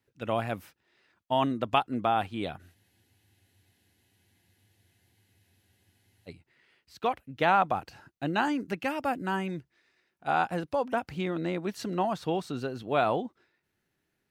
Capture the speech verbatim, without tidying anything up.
that I have on the button bar here. Scott Garbutt, a name, the Garbutt name uh, has bobbed up here and there with some nice horses as well.